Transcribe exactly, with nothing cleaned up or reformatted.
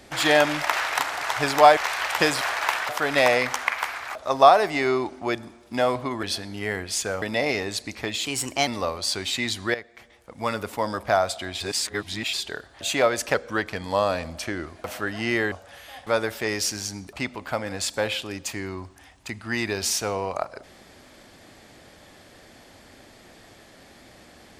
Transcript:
Jim, his wife, his wife Renee. A lot of you would know who is in years. So Renee is because she's an Enlow, so she's Rick, one of the former pastors, his sister. She always kept Rick in line too for years. Other faces and people come in especially to to greet us. So.